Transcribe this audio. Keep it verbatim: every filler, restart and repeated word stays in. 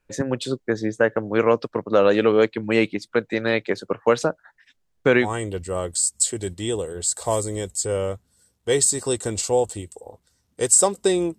Dicen muchos que sí está de que muy roto, pero pues la verdad yo lo veo de que muy X, siempre tiene de que super fuerza, pero i- Supplying the drugs to the dealers, causing it to basically control people. It's something